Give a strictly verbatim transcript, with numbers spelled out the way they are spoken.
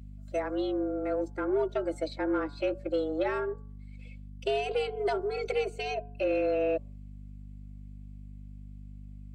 que a mí me gusta mucho, que se llama Jeffrey Young, que él en dos mil trece... Eh,